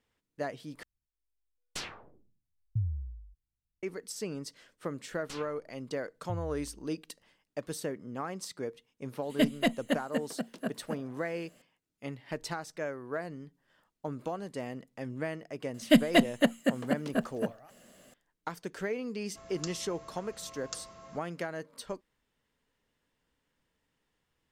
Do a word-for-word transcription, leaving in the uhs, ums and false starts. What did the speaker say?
that he favorite scenes from Trevorrow and Derek Connolly's leaked episode nine script involving the battles between Rey and Hataska Ren on Bonadan and Ren against Vader on Remni Corps. After creating these initial comic strips, Weingartner took